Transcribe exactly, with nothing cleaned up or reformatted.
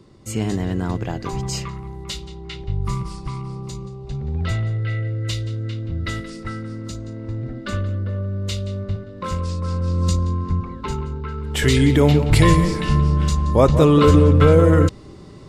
je Nevena Obradović. Tree don't care what the little bird